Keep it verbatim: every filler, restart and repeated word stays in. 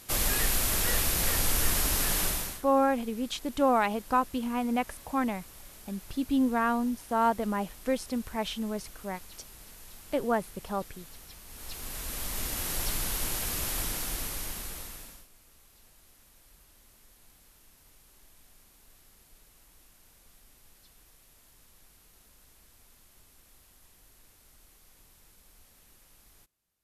Before I had reached the door, I had got behind the next corner, and peeping round, saw that my first impression was correct. It was the Kelpie.